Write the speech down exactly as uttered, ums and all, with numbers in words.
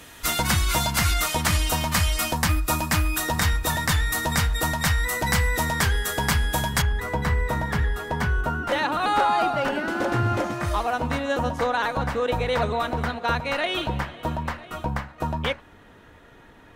छोरा है चोरी करे भगवान कसम का के रही।